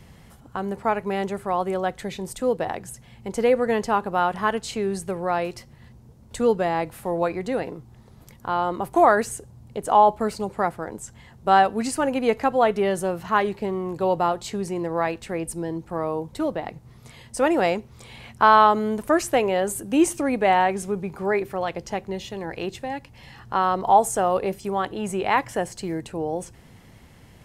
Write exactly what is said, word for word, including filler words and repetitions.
I'm the product manager for all the electrician's tool bags, and today we're going to talk about how to choose the right tool bag for what you're doing. Um, of course, it's all personal preference, but we just want to give you a couple ideas of how you can go about choosing the right Tradesman Pro tool bag. So anyway, um, the first thing is these three bags would be great for like a technician or H V A C. Um, also, if you want easy access to your tools,